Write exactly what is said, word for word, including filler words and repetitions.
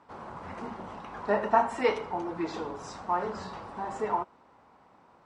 That's it on the visuals, right? That's it on.